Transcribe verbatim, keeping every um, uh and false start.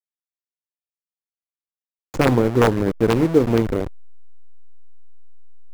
Самая огромная пирамида в Майнкрафте.